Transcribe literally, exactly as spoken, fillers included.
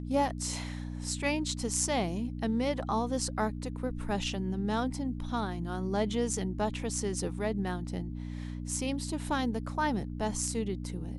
Yet, strange to say, amid all this Arctic repression, the mountain pine on ledges and buttresses of Red Mountain seems to find the climate best suited to it.